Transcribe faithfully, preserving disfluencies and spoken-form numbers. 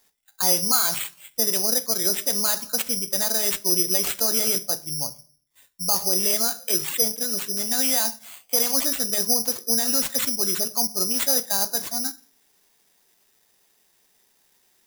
Además, tendremos recorridos temáticos que invitan a redescubrir la historia y el patrimonio. Bajo el lema "El centro nos une en Navidad", queremos encender juntos una luz que simboliza el compromiso de cada persona